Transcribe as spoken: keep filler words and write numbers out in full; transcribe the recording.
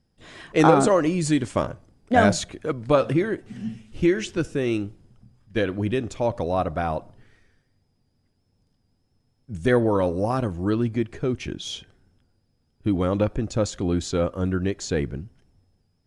And those uh, aren't easy to find. No. Ask, but here, here's the thing that we didn't talk a lot about. There were a lot of really good coaches who wound up in Tuscaloosa under Nick Saban